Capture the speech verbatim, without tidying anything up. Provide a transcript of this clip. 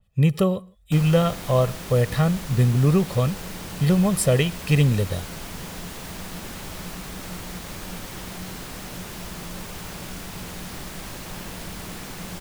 ᱱᱤᱛᱚᱜ ᱤᱣᱞᱟ ᱟᱨ ᱯᱚᱭᱴᱷᱟᱱ ᱵᱮᱝᱜᱟᱞᱩᱨᱩ ᱠᱷᱚᱱ ᱞᱩᱢᱟᱝ ᱥᱟᱹᱲᱤ ᱠᱤᱨᱤᱧ ᱞᱮᱫᱟ᱾